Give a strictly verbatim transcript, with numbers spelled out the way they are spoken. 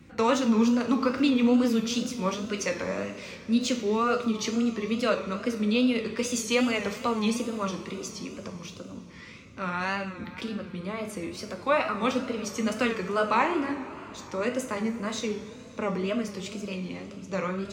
тоже нужно, ну, как минимум изучить. Может быть, это ничего к ни к чему не приведет, но к изменению экосистемы это вполне себе может привести, потому что, ну, климат меняется и все такое, а может привести настолько глобально, что это станет нашей проблемой с точки зрения там, здоровья